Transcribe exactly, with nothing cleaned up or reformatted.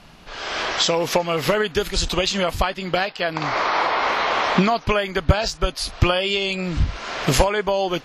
So from a very difficult situation we are fighting back and not playing the best, but playing volleyball with